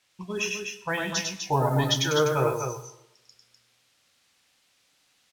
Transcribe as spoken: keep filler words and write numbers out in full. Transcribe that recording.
English, French, or a mixture of both.